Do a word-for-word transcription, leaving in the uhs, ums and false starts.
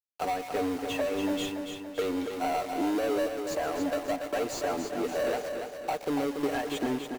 and I can change the uh, lower sound of that bass sound that you heard. I can make it actually